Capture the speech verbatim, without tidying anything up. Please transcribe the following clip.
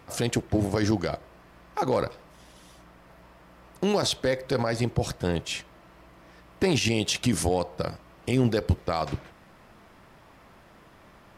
à frente o povo vai julgar. Agora, um aspecto é mais importante. Tem gente que vota em um deputado